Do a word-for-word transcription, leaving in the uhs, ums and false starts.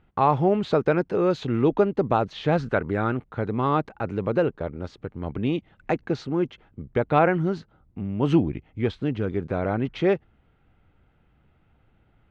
آہوم سلطنت ٲس لوٗکن تہٕ بادشاہس درمِیان خدمات ادلہٕ بدل کرنس پیٹھ مبنی اکہِ قٕسمٕچ بٮ۪گارن ہٕنٛز موٚضوٗرۍ یۄس نہٕ جٲگیردارانہٕ چھےٚ۔